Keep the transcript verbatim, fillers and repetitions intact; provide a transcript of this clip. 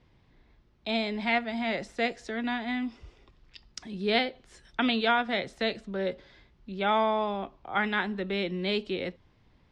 and haven't had sex or nothing yet, I mean, y'all have had sex, but y'all are not in the bed naked,